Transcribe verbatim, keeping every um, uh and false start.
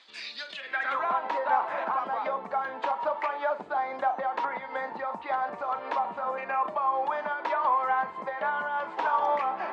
You dread that you wanted that, and now you contract up and you sign that the agreement you can't turn back, so we no bow, we no your ass, then our ass now.